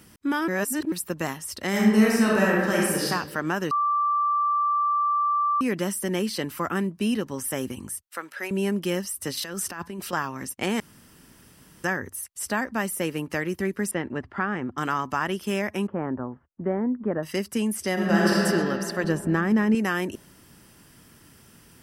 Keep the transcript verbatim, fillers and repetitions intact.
Mama's the best, and there's no better place to shop for Mother's. Your destination for unbeatable savings, from premium gifts to show-stopping flowers and desserts. Start by saving thirty-three percent with Prime on all body care and candles. Then get a fifteen stem bunch of tulips for just nine ninety-nine.